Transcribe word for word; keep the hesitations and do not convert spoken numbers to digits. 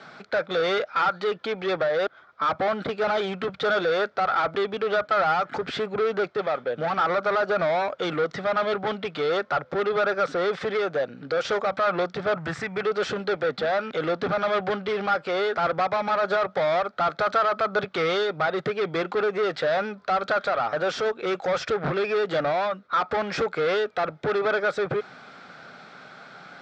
থাকলে আর যে কিবরিয়া ভাইয়ের আপন ঠিকানা ইউটিউব চ্যানেলে তার আপডেট ভিডিও আপনারা খুব শীঘ্রই দেখতে পারবেন। মহান আল্লাহ তাআলা যেন এই লতিফা নামের বোনটিকে তার পরিবারের কাছে ফিরিয়ে দেন। দর্শক, আপনারা লতিফার বেসিক ভিডিওতে শুনতে পেয়েছেন এই লতিফা নামের বোনটির মাকে তার বাবা মারা যাওয়ার পর তার চাচারা তাদেরকে বাড়ি থেকে বের করে দিয়েছেন। তার চাচারা দর্শক এই কষ্ট ভুলে গিয়ে যেন আপন সুখে তার পরিবারের কাছে